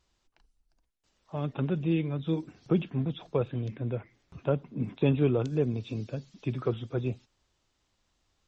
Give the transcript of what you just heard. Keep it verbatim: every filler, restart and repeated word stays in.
아, 단다디 아주 거기 공부 속봤으니 단다. 다 전주라 렘네 진다. 디두값을 파지.